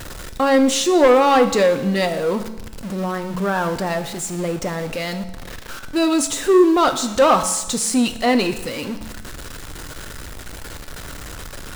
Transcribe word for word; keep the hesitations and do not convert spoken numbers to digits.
I'm sure I don't know, the lion growled out as he lay down again. There was too much dust to see anything.